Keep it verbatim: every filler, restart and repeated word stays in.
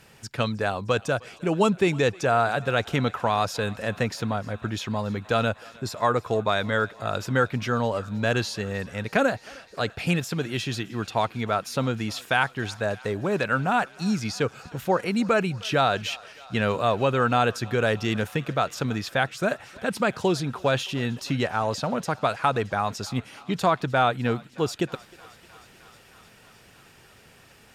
come down. But, uh, you know, one thing that uh, that I came across, and, and thanks to my, my producer, Molly McDonough, this article by America, uh, this American Journal of Medicine, and it kind of like painted some of the issues that you were talking about, some of these factors that they weigh that are not easy. So before anybody judge, you know, uh, whether or not it's a good idea, you know, think about some of these factors. That That's my closing question to you, Allison. I want to talk about how they balance this. You, you talked about, you know, let's get the